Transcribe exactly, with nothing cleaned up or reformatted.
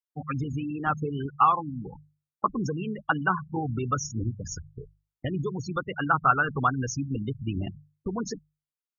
मुअजिज़ीना fill अर्द, और तुम जमीन में अल्लाह को बेबस नहीं कर सकते। यानी जो मुसीबतें अल्लाह ताला ने तुम्हारे नसीब में लिख दी हैं तुम उनसे